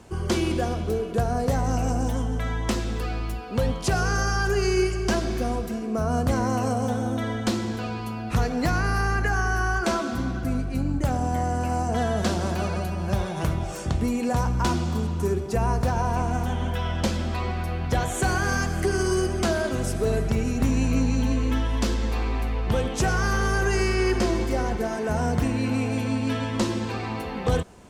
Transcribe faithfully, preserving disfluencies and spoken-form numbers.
Tidak berdaya mencari engkau di mana, hanya dalam mimpi indah. Bila aku terjaga, jasadku terus berdiri, mencarimu tiada lagi.